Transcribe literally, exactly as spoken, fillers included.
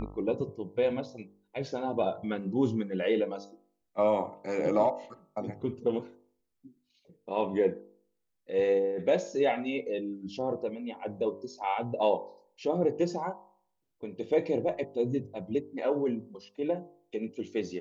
الكليات الطبيه مثلا حاسس ان انا بقى منبوذ من العيله مثلا. اه العمر من انا. كتر ما اه بجد. آه، بس يعني الشهر تمانية عدى والتسعة عدى. اه شهر تسعة كنت فاكر بقى ابتدت قابلتني اول مشكله كانت في الفيزياء.